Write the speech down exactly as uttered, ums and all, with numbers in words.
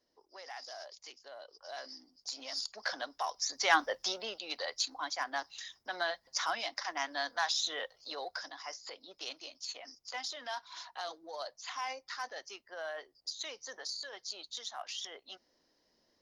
未来的这个嗯几年不可能保持这样的低利率的情况下呢，那么长远看来呢，那是有可能还省一点点钱。但是呢，呃，我猜它的这个税制的设计至少是应